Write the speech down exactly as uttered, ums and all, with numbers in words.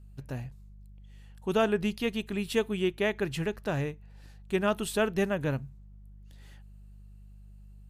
करता है। खुदा लदीकिया की कलीसिया को यह कहकर झिड़कता है कि ना तो सर्द है ना गर्म,